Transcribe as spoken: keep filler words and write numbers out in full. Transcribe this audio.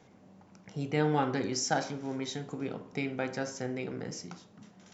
he then wondered if such information could be obtained by just sending a message